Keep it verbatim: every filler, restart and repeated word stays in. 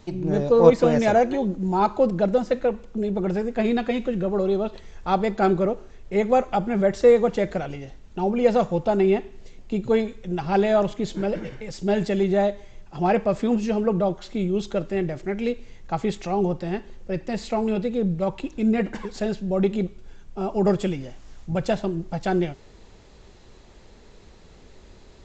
मेरे को वही समझ नहीं आ रहा है कि वो माँ को गर्दन से कर, नहीं पकड़ सकती, कहीं ना कहीं कुछ गड़बड़ हो रही है। बस आप एक काम करो, एक बार अपने वेट से एक बार चेक करा लीजिए। नॉर्मली ऐसा होता नहीं है कि कोई नहा ले और उसकी स्मेल स्मेल चली जाए। हमारे परफ्यूम्स जो हम लोग डॉग्स की यूज़ करते हैं डेफिनेटली काफ़ी स्ट्रांग होते हैं, पर इतने स्ट्रांग नहीं होते कि डॉग की इननेट सेंस बॉडी की ओडर चली जाए, बच्चा पहचान नहीं।